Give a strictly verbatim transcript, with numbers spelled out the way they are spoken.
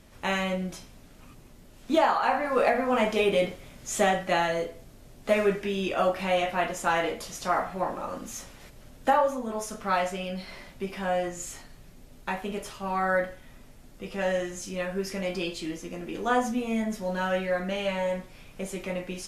And yeah, every, everyone I dated said that they would be okay if I decided to start hormones. That was a little surprising because I think it's hard because, you know, who's going to date you? Is it going to be lesbians? Well, no, you're a man. Is it going to be